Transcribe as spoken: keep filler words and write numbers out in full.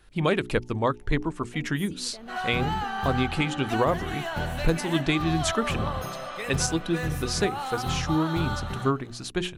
He might have kept the marked paper for future use, and, on the occasion of the robbery, penciled a dated inscription on it, and slipped it into the safe as a sure means of diverting suspicion.